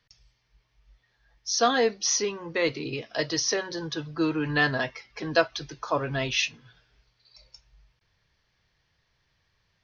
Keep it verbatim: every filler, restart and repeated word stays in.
Sahib Singh Bedi, a descendant of Guru Nanak, conducted the coronation.